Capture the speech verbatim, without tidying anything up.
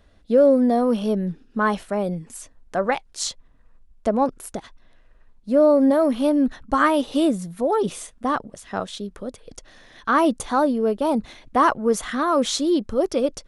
You'll know him, my friends, the wretch, the monster. You'll know him by his voice. That was how she put it. I tell you again, that was how she put it.